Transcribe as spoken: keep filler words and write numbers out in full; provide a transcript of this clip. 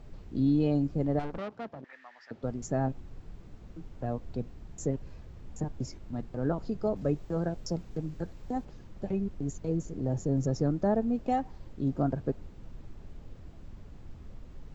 Y en General Roca también vamos a actualizar que se servicio meteorológico, veintidós grados de temperatura, treinta y seis la sensación térmica. Y con respecto